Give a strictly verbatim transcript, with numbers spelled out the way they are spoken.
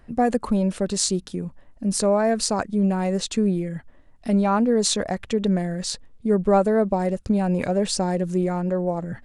by the queen for to seek you, and so I have sought you nigh this two year. And yonder is Sir Ector de Maris, your brother abideth me on the other side of the yonder water,